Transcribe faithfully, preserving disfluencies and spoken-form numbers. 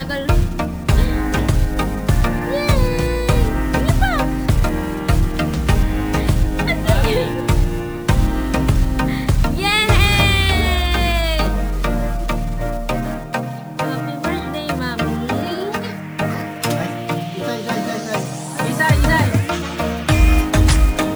Tagal. Yay! Ano ba? Ano yun? Yay! Happy birthday, Mami. Ay, itay, itay, itay. Isay, isay.